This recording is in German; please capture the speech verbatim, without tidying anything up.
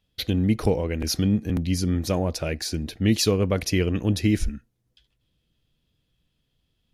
Mikroorganismen in diesem Sauerteig sind Milchsäurebakterien und Hefen.